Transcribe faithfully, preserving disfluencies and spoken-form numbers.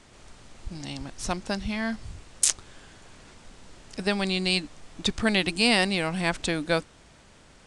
Name it something here. And then when you need to print it again, you don't have to go